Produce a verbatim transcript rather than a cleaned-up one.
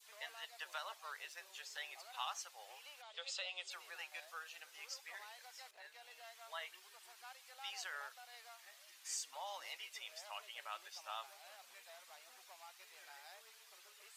And the developer isn't just saying it's possible, they're saying it's a really good version of the experience. And, like, these are small indie teams talking about this stuff.